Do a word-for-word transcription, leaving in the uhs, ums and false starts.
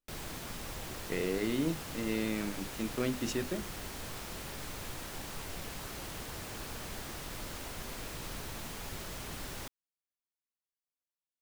Ok, eh, ciento veintisiete.